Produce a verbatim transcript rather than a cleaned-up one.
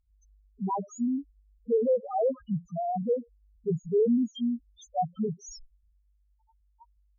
Dazu gehört auch die Frage des römischen Statuts.